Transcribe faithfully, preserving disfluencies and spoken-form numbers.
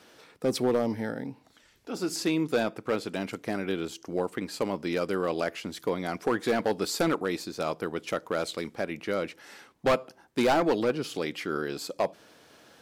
That's what I'm hearing. Does it seem that the presidential candidate is dwarfing some of the other elections going on? For example, the Senate race is out there with Chuck Grassley and Patty Judge, but the Iowa legislature is up.